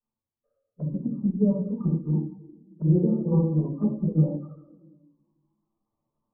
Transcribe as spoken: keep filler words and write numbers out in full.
La petite rivière Toukoto se déverse d'environ trente kilomètres.